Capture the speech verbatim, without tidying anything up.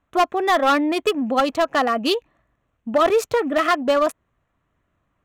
महत्त्वपूर्ण रणनीतिक बैठकका लागि वरिष्ठ ग्राहक व्यवस्थापक